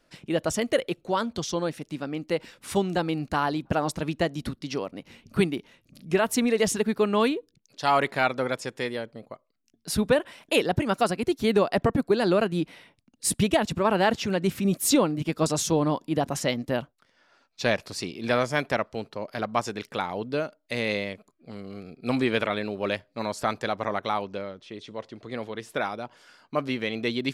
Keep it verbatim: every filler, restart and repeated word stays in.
i data center e quanto sono effettivamente fondamentali per la nostra vita di tutti i giorni. Quindi grazie mille di essere qui con noi. Ciao Riccardo, grazie a te di avermi qua. Super. E la prima cosa che ti chiedo è proprio quella allora di spiegarci, provare a darci una definizione di che cosa sono i data center. Certo, sì, il data center appunto è la base del cloud e mh, non vive tra le nuvole, nonostante la parola cloud ci, ci porti un pochino fuori strada, ma vive in degli edifici